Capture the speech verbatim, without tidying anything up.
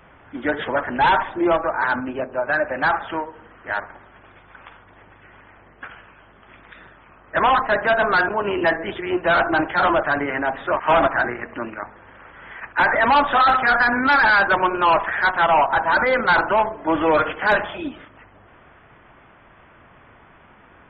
اینجا صحبت نفس میاد و اهمیت دادن به نفس و یاد. امام سجاد مضمونی نزدیک به این دارد من کرمت علیه نفسه حامت علیه دنیا. از امام سوال کردن من اعظم الناس خطرا، از همه مردم بزرگتر کیست؟